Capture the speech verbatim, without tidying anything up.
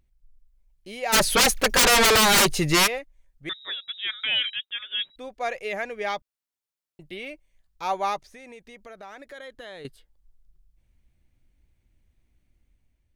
ई आश्वस्त करय वाला अछि जे मृत्यु पर एहन व्यापक गारंटी आ वापसी नीति प्रदान करैत अछि।